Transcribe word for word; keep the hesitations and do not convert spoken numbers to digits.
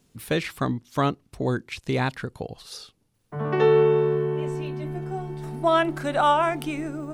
Fish from Front Porch Theatricals. Is he difficult? One could argue.